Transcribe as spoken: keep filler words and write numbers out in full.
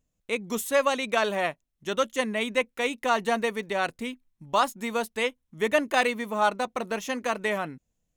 ਇਹ ਗੁੱਸੇ ਵਾਲੀ ਗੱਲ ਹੈ ਜਦੋਂ ਚੇਨਈ ਦੇ ਕਈ ਕਾਲਜਾਂ ਦੇ ਵਿਦਿਆਰਥੀ ਬੱਸ ਦਿਵਸ 'ਤੇ ਵਿਘਨਕਾਰੀ ਵਿਵਹਾਰ ਦਾ ਪ੍ਰਦਰਸ਼ਨ ਕਰਦੇ ਹਨ।